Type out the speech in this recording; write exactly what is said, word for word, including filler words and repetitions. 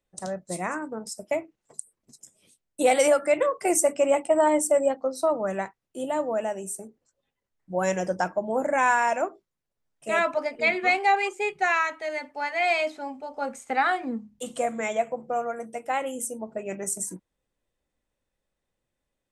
estaba esperando, no sé qué. Y él le dijo que no, que se quería quedar ese día con su abuela. Y la abuela dice, bueno, esto está como raro. Que claro, porque que él venga a visitarte después de eso es un poco extraño. Y que me haya comprado unos lentes carísimos que yo necesito.